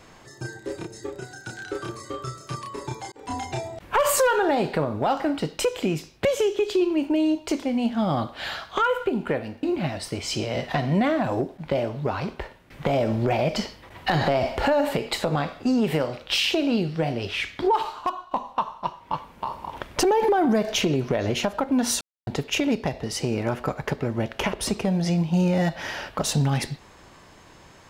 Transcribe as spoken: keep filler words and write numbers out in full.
Assalamu alaikum and welcome to Tiddly's Busy Kitchen with me, Tiddly Nihan. I've been growing greenhouse this year and now they're ripe, they're red and they're perfect for my evil chilli relish. To make my red chilli relish, I've got an assortment of chilli peppers here. I've got a couple of red capsicums in here, got some nice